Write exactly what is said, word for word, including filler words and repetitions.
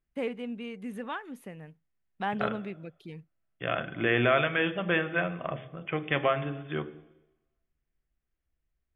Sevdiğin bir dizi var mı senin? Ben de ona Ya, bir bakayım. yani Leyla ile Mecnun'a benzeyen aslında çok yabancı dizi yok.